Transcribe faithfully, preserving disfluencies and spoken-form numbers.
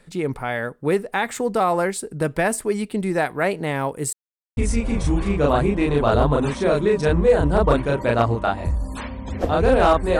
Empire with actual dollars. The best way you can do that right now is किसी की झूठी गवाही देने वाला मनुष्य अगले जन्म में अंधा बनकर पैदा होता है। अगर आपने